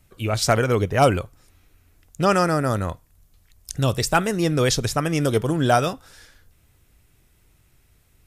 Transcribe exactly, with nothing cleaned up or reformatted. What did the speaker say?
y vas a saber de lo que te hablo. No, no, no, no, no. No, te están vendiendo eso, te están vendiendo que por un lado